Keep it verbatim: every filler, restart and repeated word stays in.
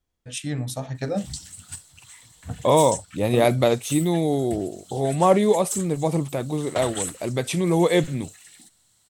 باتشينو صح كده؟ اه يعني طب الباتشينو. هو ماريو اصلا البطل بتاع الجزء الاول، الباتشينو اللي هو ابنه.